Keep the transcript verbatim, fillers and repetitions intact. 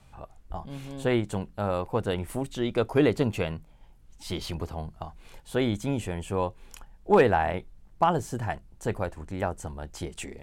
啊、哦嗯，所以总呃或者你扶植一个傀儡政权也行不通啊、哦。所以经济学人说，未来巴勒斯坦这块土地要怎么解决